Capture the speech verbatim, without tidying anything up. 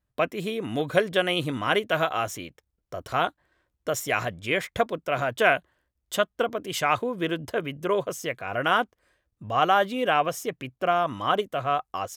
पतिः मुघल् जनैः मारितः आसीत्, तथा तस्याः ज्येष्ठपुत्रः च छत्रपतिशाहुविरुद्धविद्रोहस्य कारणात् बालाजीरावस्य पित्रा मारितः आसीत्।